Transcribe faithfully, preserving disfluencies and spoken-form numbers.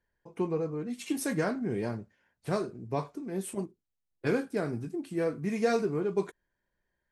doktorlara böyle hiç kimse gelmiyor yani. Ya baktım en son, evet yani dedim ki ya biri geldi böyle,